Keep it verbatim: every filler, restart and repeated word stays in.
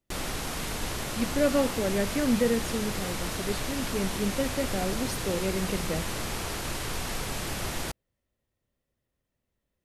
Jipprova wkoll jagħtihom direzzjoni tajba sabiex flimkien jinterpretaw l-istorja li nkitbet.